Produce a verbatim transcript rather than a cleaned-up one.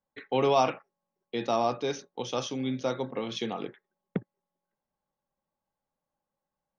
oro har, eta batez osasungintzako profesionalek.